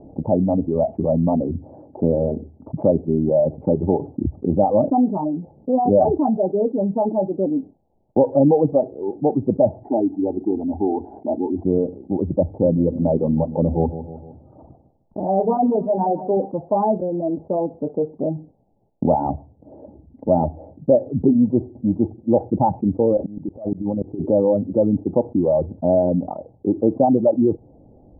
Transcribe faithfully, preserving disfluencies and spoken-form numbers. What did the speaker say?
to pay none of your actual own money to to trade the uh, to trade the horse. Is, is that right? Sometimes, yeah, yeah. Sometimes I did, and sometimes I didn't. What and what was like? What was the best trade you ever did on a horse? Like, what was the what was the best turn you ever made on on a horse? Uh, one was when I bought for five and then sold for fifty. Wow, wow! But but you just you just lost the passion for it, and you decided you wanted to go on go into the property world. Um, it, it sounded like you.